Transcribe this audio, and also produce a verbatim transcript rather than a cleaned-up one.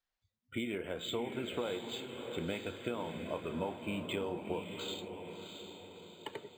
Peter has sold his rights to make a film of the Moki Joe books.